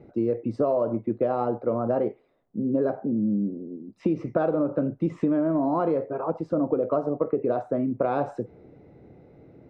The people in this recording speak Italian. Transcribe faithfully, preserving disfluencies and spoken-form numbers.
episodi più che altro, magari nella, mh, sì, si perdono tantissime memorie, però ci sono quelle cose proprio che ti restano impresse,